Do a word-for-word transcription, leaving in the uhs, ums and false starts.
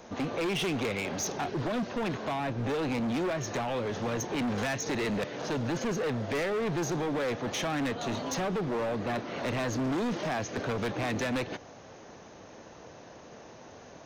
The Asian Games, uh, one point five billion U S dollars was invested in this. So this is a very visible way for China to tell the world that it has moved past the COVID pandemic.